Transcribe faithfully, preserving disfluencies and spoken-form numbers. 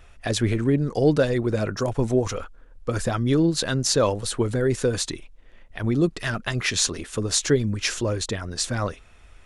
As we had ridden all day without a drop of water, both our mules and selves were very thirsty, and we looked out anxiously for the stream which flows down this valley.